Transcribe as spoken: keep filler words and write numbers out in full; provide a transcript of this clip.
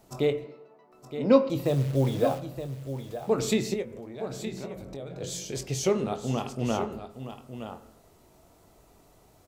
que, que no dicen puridad. No dicen puridad. Bueno, sí, sí, puridad. Bueno, sí, sí, efectivamente. Es, es que son una, una, una, una, una